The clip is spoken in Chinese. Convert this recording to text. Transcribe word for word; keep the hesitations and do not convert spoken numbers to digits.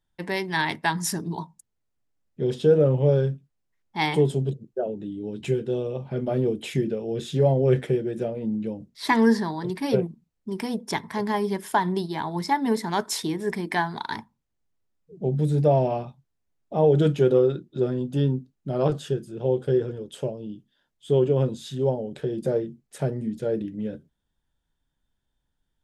被拿来当什么？有些人会做哎，出不同料理，我觉得还蛮有趣的。我希望我也可以被这样应用。像是什么？你可以对，你可以讲看看一些范例啊。我现在没有想到茄子可以干嘛、欸。我不知道啊，啊，我就觉得人一定拿到茄子后可以很有创意，所以我就很希望我可以再参与在里面。